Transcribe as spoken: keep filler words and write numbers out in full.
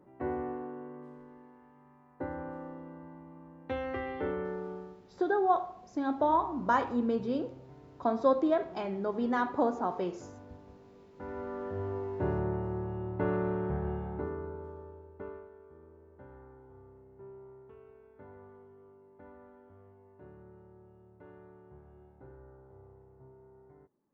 Student Walk Singapore Bioimaging Consortium and Novena Post Office.